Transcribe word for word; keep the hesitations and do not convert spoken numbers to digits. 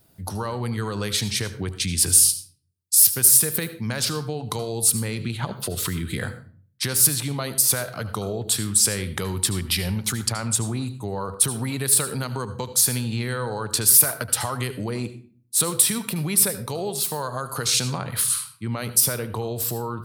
grow in your relationship with Jesus. Specific, measurable goals may be helpful for you here. Just as you might set a goal to, say, go to a gym three times a week, or to read a certain number of books in a year, or to set a target weight, so too can we set goals for our Christian life. You might set a goal for